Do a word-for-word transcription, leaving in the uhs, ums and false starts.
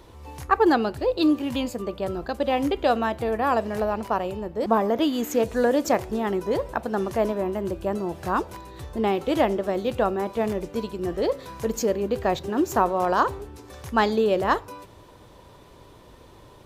അപ്പോൾ നമുക്ക് ഇൻഗ്രീഡിയൻസ് എന്തൊക്കെയാണെന്ന് നോക്കാം. അപ്പോൾ രണ്ട് ടൊമാറ്റോയുടെ അളവിനുള്ളതാണ് പറയുന്നത്. വളരെ ഈസി ആയിട്ടുള്ളൊരു ചട്നിയാണിത്. അപ്പോൾ നമുക്കതിന് വേണ്ട എന്തൊക്കെയാണെന്ന് നോക്കാം. ഇതിനായിട്ട് രണ്ട് വലിയ ടൊമാറ്റോ ആണ് എടുത്തിരിക്കുന്നത്. ഒരു ചെറിയൊരു കഷ്ണം സവാള, മല്ലിയില,